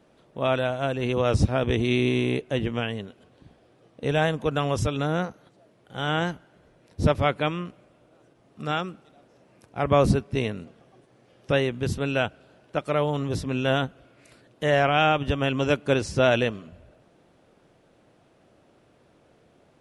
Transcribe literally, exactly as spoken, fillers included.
وعلى آله وأصحابه أجمعين. إلى أن كنا وصلنا آه صفحة كم؟ نعم أربعة وستين. طيب بسم الله تقرؤون بسم الله. إعراب جمع المذكر السالم.